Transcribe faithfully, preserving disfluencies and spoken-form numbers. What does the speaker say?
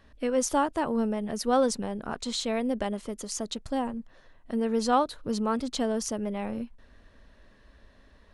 It was thought that women as well as men ought to share in the benefits of such a plan, and the result was Monticello Seminary.